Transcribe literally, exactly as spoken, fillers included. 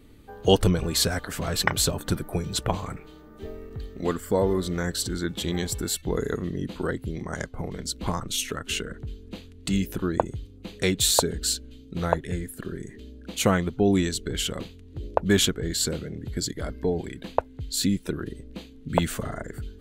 ultimately sacrificing himself to the queen's pawn. What follows next is a genius display of me breaking my opponent's pawn structure. d three, h six, knight a three, trying to bully his bishop. Bishop a seven because he got bullied. c three, b five,